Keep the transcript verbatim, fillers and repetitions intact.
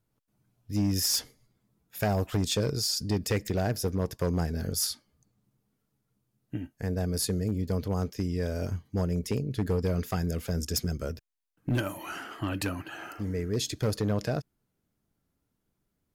These foul creatures did take the lives of multiple miners. Hmm. And I'm assuming you don't want the uh, morning team to go there and find their friends dismembered. No, I don't. You may wish to post a note out.